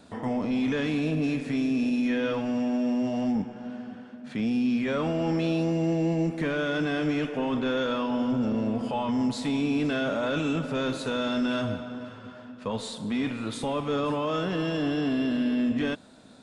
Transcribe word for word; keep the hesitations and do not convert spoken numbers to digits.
إليه في يوم في يوم كان مقداره خمسين ألف سنة فاصبر صبرا جميلا